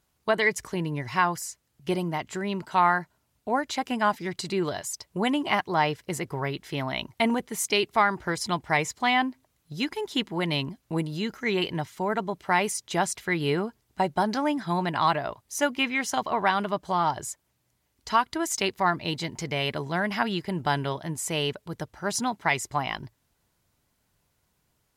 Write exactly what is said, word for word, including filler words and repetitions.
Whether it's cleaning your house, getting that dream car, or checking off your to-do list, winning at life is a great feeling. And with the State Farm Personal Price Plan, you can keep winning when you create an affordable price just for you by bundling home and auto. So give yourself a round of applause. Talk to a State Farm agent today to learn how you can bundle and save with the Personal Price Plan.